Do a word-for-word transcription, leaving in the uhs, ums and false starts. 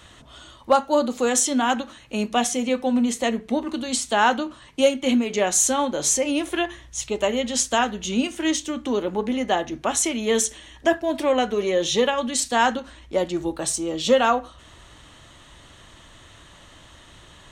O acordo foi assinado em parceria com o Ministério Público do Estado e a intermediação da CEINFRA, Secretaria de Estado de Infraestrutura, Mobilidade e Parcerias, da Controladoria Geral do Estado e a Advocacia Geral,